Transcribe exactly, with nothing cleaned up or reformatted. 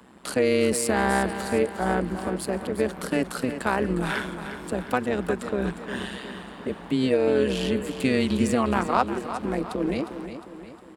très simple, très humble, comme ça, qui avait l'air très très calme. Ça n'avait pas l'air d'être... Et puis euh, j'ai vu qu'il lisait en arabe, ça m'a étonné.